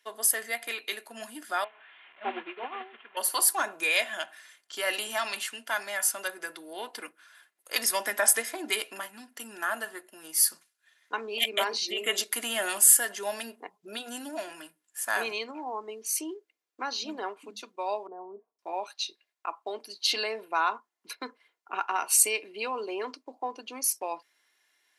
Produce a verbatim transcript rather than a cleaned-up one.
você vê aquele, ele como um rival. Como um rival. Futebol. Se fosse uma guerra, que ali realmente um tá ameaçando a vida do outro, eles vão tentar se defender, mas não tem nada a ver com isso. Amiga, é, imagina. É briga de criança, de homem, é. menino homem, sabe? Menino homem, sim. Imagina, é um futebol, né, um esporte, a ponto de te levar a, a ser violento por conta de um esporte.